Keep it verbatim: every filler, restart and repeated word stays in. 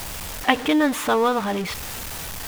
Akken ad nessaweḍ ɣer yisefra.